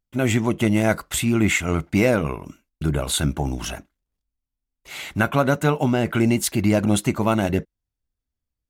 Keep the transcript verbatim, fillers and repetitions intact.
Na životě nějak příliš lpěl, dodal jsem ponuře. Nakladatel o mé klinicky diagnostikované dep...